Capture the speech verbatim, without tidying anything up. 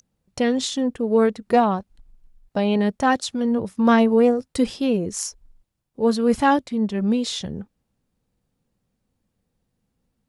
tension toward God by an attachment of my will to His was without intermission.